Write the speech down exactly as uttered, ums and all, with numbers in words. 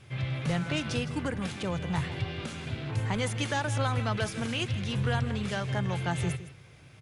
dan P J Gubernur Jawa Tengah. Hanya sekitar selang lima belas menit, Gibran meninggalkan lokasi